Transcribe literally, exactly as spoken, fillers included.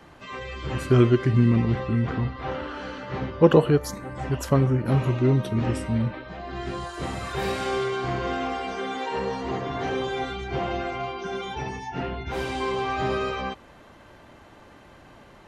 Dass wir halt wirklich niemanden durchbringen können. Oh doch, jetzt, jetzt fangen sie sich an, für Böhmen zu interessieren.